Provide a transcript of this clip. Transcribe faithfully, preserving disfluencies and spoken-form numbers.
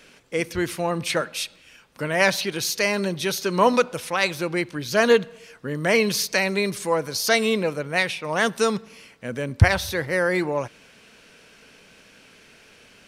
Eighth Reformed Church. I'm going to ask you to stand in just a moment. The flags will be presented. Remain standing for the singing of the national anthem, and then Pastor Harry will